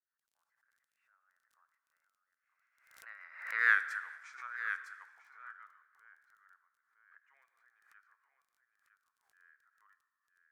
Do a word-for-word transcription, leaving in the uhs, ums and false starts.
네, 제가 혹시나 예, 제가 혹시나 해가지고